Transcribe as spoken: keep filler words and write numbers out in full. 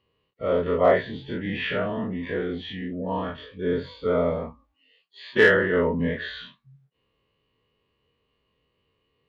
uh, devices to be shown because you want this uh, stereo mix.